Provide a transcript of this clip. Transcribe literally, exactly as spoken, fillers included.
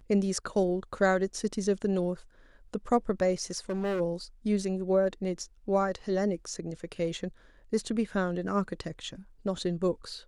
In these cold, crowded cities of the north, the proper basis for morals, using the word in its wide Hellenic signification, is to be found in architecture, not in books.